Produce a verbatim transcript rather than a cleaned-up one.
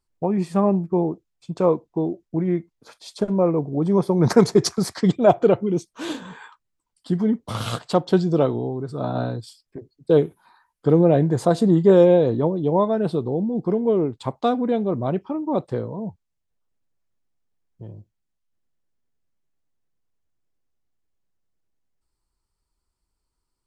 어, 이상한 거 진짜 그 우리 시쳇말로 그 오징어 썩는 냄새 있잖아. 그게 나더라고. 그래서 기분이 팍 잡쳐지더라고. 그래서 아, 씨, 그 진짜 그런 건 아닌데 사실 이게 영, 영화관에서 너무 그런 걸 잡다구리한 걸 많이 파는 것 같아요. 예.